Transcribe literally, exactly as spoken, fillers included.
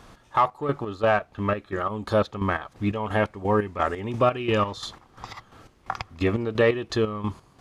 How quick was that to make your own custom map? You don't have to worry about anybody else giving the data to them.